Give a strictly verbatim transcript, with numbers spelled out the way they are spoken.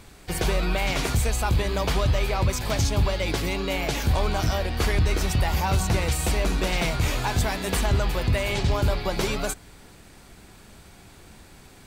Been mad since I've been on board, they always question where they been at. Owner of the crib, they just the house getting Sinbad. I tried to tell them, but they ain't wanna believe us.